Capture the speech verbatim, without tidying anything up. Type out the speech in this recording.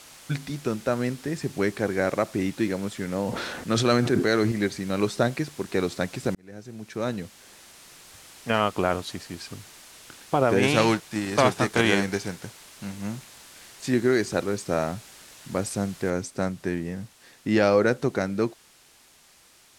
ulti tontamente se puede cargar rapidito, digamos, si uno no solamente le pega a los healers, sino a los tanques, porque a los tanques también les hace mucho daño. Ah, claro, sí, sí, sí. Para Entonces, mí esa ulti, está esa bastante ulti bien. bien decente. Uh-huh. Sí, yo creo que Starlord está bastante, bastante bien. Y ahora tocando